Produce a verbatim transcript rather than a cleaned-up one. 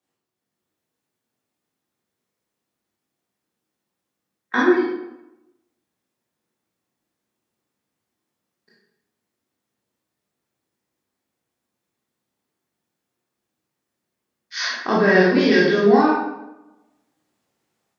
Ah oui? Ah beh, oui, heu, deux mois.